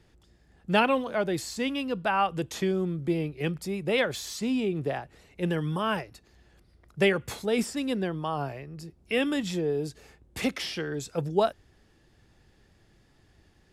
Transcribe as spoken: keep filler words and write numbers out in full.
Not only are they singing about the tomb being empty, they are seeing that in their mind. They are placing in their mind images, pictures of what